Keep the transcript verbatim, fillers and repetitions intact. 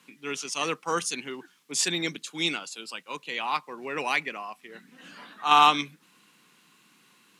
there was this other person who was sitting in between us. It was like, okay, awkward. Where do I get off here? Um,